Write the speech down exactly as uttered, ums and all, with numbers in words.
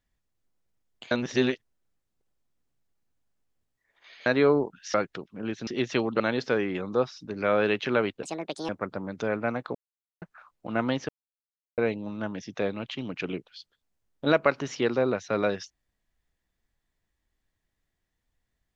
grande el escenario, exacto. El, escen- el segundo escenario está dividido en dos. Del lado derecho la habitación del pequeño apartamento de Aldana con una mesa en una mesita de noche y muchos libros. En la parte izquierda la sala de estar.